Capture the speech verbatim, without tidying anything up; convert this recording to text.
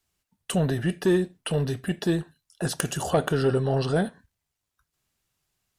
Ton député, ton député, est-ce que tu crois que je le mangerai?